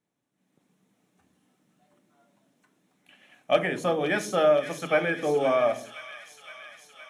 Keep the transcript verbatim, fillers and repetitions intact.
Okay, so yes, uh, सबसे पहले तो uh,